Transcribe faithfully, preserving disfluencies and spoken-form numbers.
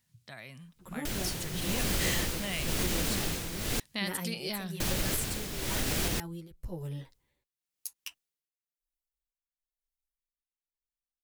daarin. Maar dat is natuurlijk nee. Ja, het klinkt, ja. Willy Paul.